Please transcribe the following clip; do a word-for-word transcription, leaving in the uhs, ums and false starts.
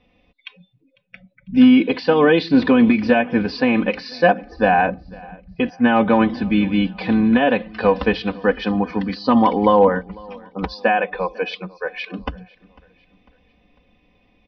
the acceleration is going to be exactly the same, except that it's now going to be the kinetic coefficient of friction, which will be somewhat lower than the static coefficient of friction.